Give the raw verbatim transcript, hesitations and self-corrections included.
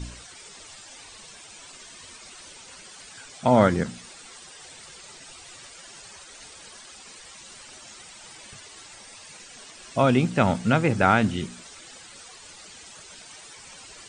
Olha, olha, então, na verdade,